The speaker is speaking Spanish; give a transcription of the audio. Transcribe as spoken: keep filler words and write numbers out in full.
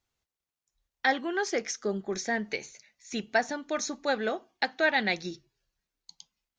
Algunos ex concursantes, si pasan por su pueblo, actuarán allí.